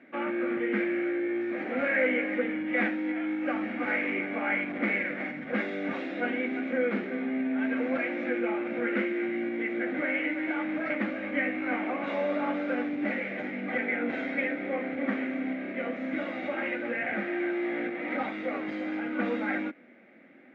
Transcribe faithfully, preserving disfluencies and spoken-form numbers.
Where you could get some mighty fine beer. Honey's true, and the wenches are pretty. It's the greatest of place, getting the whole of the city. If you're looking for food, you'll still find it there. Cockroach and no life.